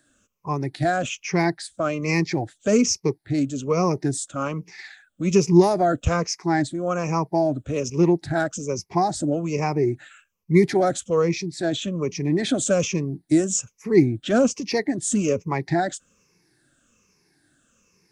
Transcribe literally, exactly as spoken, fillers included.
on the Cash Tracks Financial Facebook page as well at this time. We just love our tax clients. We want to help all to pay as little taxes as possible. We have a mutual exploration session, which an initial session is free, just to check and see if my tax